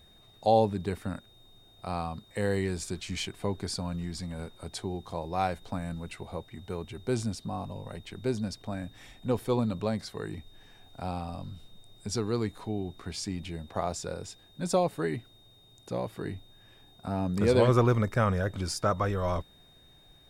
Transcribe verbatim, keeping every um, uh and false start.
all the different um, areas that you should focus on using a, a tool called LivePlan, which will help you build your business model, write your business plan, and it'll fill in the blanks for you. Um, it's a really cool procedure and process, and it's all free. It's all free. Um, the as other, long as I live in the county, I can just stop by your office.